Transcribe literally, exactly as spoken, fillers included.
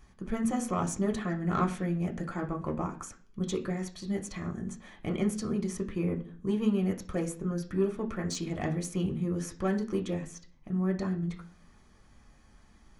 The princess lost no time in offering it the carbuncle box, which it grasped in its talons, and instantly disappeared, leaving in its place the most beautiful prince she had ever seen, who was splendidly dressed and wore a diamond crown.